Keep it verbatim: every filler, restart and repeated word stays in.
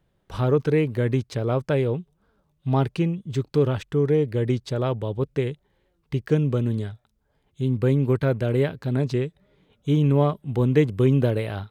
ᱵᱷᱟᱨᱚᱛ ᱨᱮ ᱜᱟᱹᱰᱤ ᱪᱟᱞᱟᱣ ᱛᱟᱭᱚᱢ ᱢᱟᱨᱠᱤᱱ ᱡᱩᱠᱛᱚᱨᱟᱥᱴᱨᱚ ᱨᱮ ᱜᱟᱹᱰᱤ ᱪᱟᱞᱟᱣ ᱵᱟᱵᱚᱫᱛᱮ ᱴᱤᱠᱟᱹᱱ ᱵᱟᱹᱱᱩᱧᱟ ᱾ ᱤᱧ ᱵᱟᱹᱧ ᱜᱚᱴᱟ ᱫᱟᱲᱮᱭᱟᱜ ᱠᱟᱱᱟ ᱡᱮ ᱤᱧ ᱱᱚᱶᱟ ᱵᱚᱱᱫᱮᱡ ᱵᱟᱹᱧ ᱫᱟᱲᱮᱭᱟᱜᱼᱟ ᱾